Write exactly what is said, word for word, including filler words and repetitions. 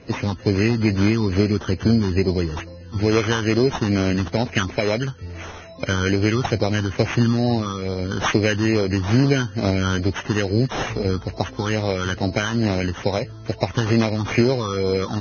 C'est un projet dédié au vélo trekking et au vélo voyage. Voyager à vélo, c'est une, une expérience qui est incroyable. Euh, le vélo, ça permet de facilement euh, sauvager euh, des îles, euh, de quitter les routes euh, pour parcourir euh, la campagne, euh, les forêts, pour partager une aventure euh, en